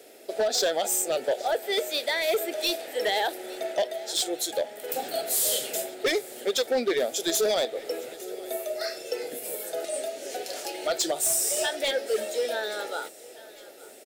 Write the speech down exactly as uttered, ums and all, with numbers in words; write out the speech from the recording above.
壊しちゃいます。なんとお寿司大好きっつだよ。あ、スシローついた。え、めっちゃ混んでるやん。ちょっと急がないと。待ちます。さんびゃくじゅうななばん。